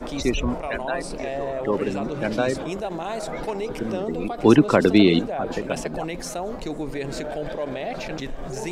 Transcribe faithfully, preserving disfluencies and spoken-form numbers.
ainda mais conectando com a questão da sustentabilidade. Essa conexão que o governo se compromete de